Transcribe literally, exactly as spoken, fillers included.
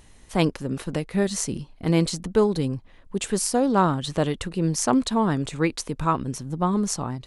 thanked them for their courtesy, and entered the building, which was so large that it took him some time to reach the apartments of the Barmecide.